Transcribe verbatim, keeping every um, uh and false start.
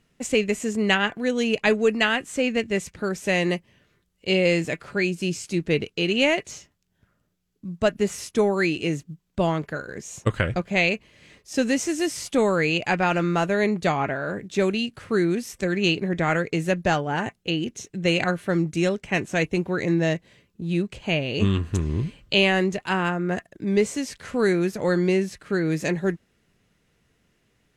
say this is not really, I would not say that this person is a crazy, stupid idiot, but this story is bonkers. Okay. Okay. So this is a story about a mother and daughter, Jody Cruz, thirty-eight, and her daughter Isabella, eight. They are from Deal, Kent. So I think we're in the U K. Mm-hmm. And um, Missus Cruz or Miz Cruz and her